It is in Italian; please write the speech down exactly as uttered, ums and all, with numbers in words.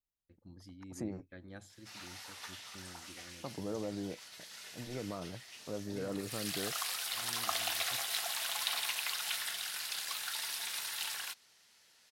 E come si Sì, i cagnastri si finiscono nel ma come lo vai a vivere? Non mica male, vai a vivere a Los Angeles.